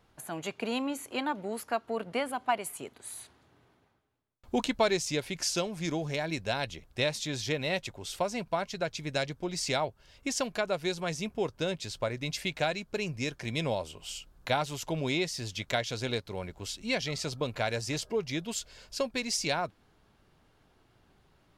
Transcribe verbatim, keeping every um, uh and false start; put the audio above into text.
de crimes e na busca por desaparecidos. O que parecia ficção virou realidade. Testes genéticos fazem parte da atividade policial e são cada vez mais importantes para identificar e prender criminosos. Casos como esses de caixas eletrônicos e agências bancárias explodidos são periciados.